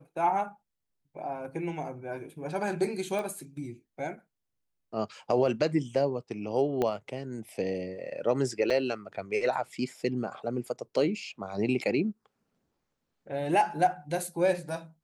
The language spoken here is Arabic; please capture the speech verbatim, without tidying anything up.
بتاعها بقى كأنه ما- بقى شبه البنج شويه بس كبير، فاهم؟ اه، هو البدل دوت اللي هو كان في رامز جلال لما كان بيلعب فيه في فيلم احلام الفتى الطيش مع نيللي كريم. آه لا لا، ده سكواش ده.